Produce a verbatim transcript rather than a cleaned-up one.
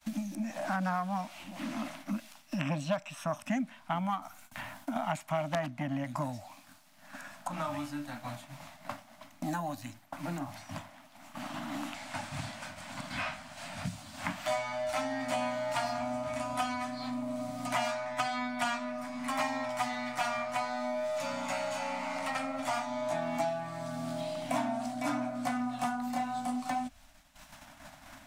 انا غرجک ساختیم اما از پرده دل گاو کو نوازه تکانش نوازید بنواز